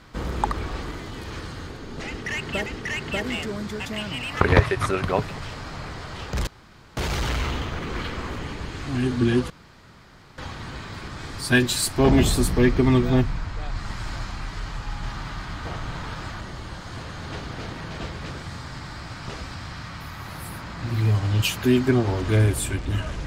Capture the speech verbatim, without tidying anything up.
Блять, эти зажигалки. Ой, блять. Санчес, помощь со спайком нужна. Бля, мне что-то игра лагает сегодня.